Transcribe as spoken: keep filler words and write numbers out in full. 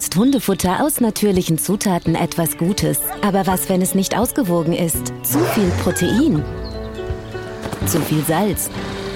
ist Hundefutter aus natürlichen Zutaten etwas Gutes. Aber was, wenn es nicht ausgewogen ist? Zu viel Protein? Zu viel Salz?